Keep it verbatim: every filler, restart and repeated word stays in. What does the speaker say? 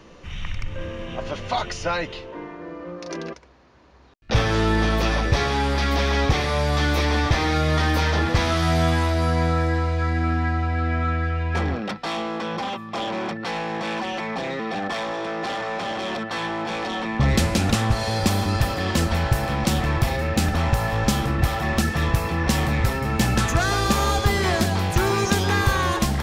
Oh, for fuck's sake.